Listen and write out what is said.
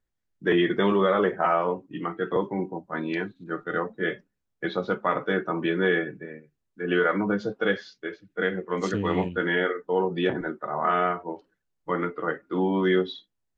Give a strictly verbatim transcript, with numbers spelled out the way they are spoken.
de irte a un lugar alejado y más que todo con compañía. Yo creo que eso hace parte también de, de, de liberarnos de ese estrés, de ese estrés de pronto que podemos Sí, tener todos los días en el trabajo o en nuestros estudios.